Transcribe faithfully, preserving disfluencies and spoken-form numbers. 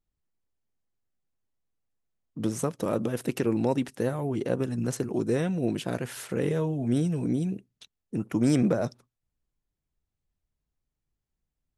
بالظبط، وقعد بقى يفتكر الماضي بتاعه ويقابل الناس القدام ومش عارف ريا ومين ومين. انتوا مين بقى؟